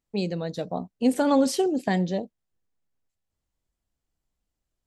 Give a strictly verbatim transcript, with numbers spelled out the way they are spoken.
miydim acaba? İnsan alışır mı sence?